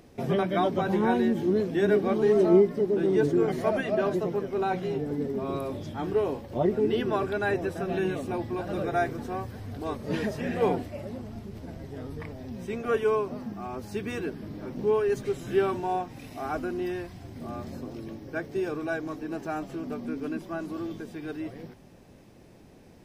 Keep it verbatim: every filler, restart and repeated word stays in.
गाउँपालिकाले लिएर गर्दैछ र यसको सबै व्यवस्थापनको लागि हाम्रो निम अर्गनाइजेसनले यसलाई उपलब्ध गराएको छ। म सिङ्गो सिङ्गो यो शिविरको यसको श्रेय म आदरणीय व्यक्तिहरूलाई म दिन चाहन्छु, डाक्टर गणेशमान गुरुङ, त्यसै गरी